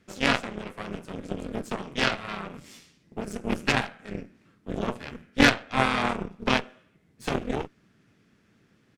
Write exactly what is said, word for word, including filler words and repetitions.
Yes, I'm going to find that song because it was a good song. Yeah, um, was, was that, and we love him. Yeah, um, but, so, yeah.